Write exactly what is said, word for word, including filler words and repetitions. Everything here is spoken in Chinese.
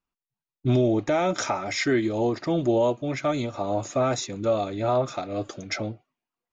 牡丹卡是由中国工商银行发行的银行卡的统称。